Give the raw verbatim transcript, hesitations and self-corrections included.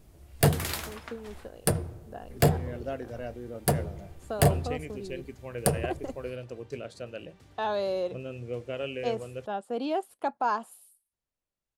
ಎಳ್ದಾಡಿದ್ದಾರೆ ಅದು ಇದು ಅಂತ ಹೇಳಿದ್ರೆ ಚೈನ್ ಇತ್ತು ಚೈನ್ ಕಿತ್ಕೊಂಡಿದ್ದಾರೆ ಯಾಕೆ ಕಿತ್ಕೊಂಡಿದ್ದಾರೆ ಅಂತ ಗೊತ್ತಿಲ್ಲ ಅಷ್ಟೊಂದಲ್ಲಿ ಒಂದೊಂದು ಕಾರಲ್ಲಿ ಒಂದು serías capaz